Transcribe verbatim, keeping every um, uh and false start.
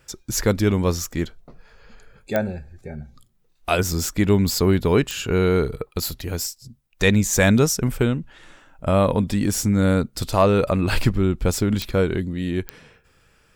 skandieren, um was es geht? Gerne, gerne. Also es geht um Zoe Deutsch, äh, also die heißt Danny Sanders im Film äh, und die ist eine total unlikable Persönlichkeit irgendwie.